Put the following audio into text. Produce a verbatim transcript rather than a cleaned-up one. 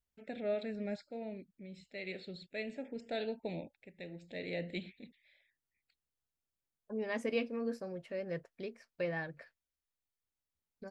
Terror es más como misterio, suspenso, justo algo como que te gustaría a ti. A mí una serie que me gustó mucho de Netflix fue Dark.